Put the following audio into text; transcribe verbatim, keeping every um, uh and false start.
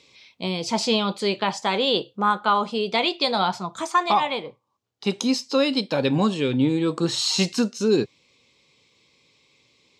えー、写真を追加したり、マーカーを引いたりっていうのがその重ねられる。テキストエディターで文字を入力しつつ、